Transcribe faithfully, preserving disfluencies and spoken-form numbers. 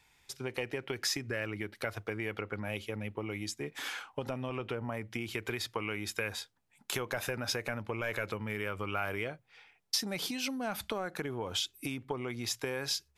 Στη δεκαετία του εξήντα έλεγε ότι κάθε παιδί έπρεπε να έχει ένα υπολογιστή, όταν όλο το εμ άι τι είχε τρεις υπολογιστές και ο καθένας έκανε πολλά εκατομμύρια δολάρια. Συνεχίζουμε αυτό ακριβώς. Οι υπολογιστές